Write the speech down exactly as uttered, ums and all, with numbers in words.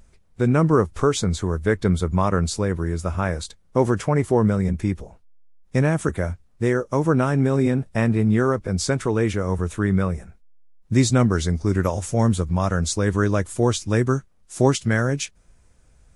The number of persons who are victims of modern slavery is the highest, over twenty-four million people. In Africa, they are over nine million, and in Europe and Central Asia over three million. These numbers included all forms of modern slavery like forced labor, forced marriage,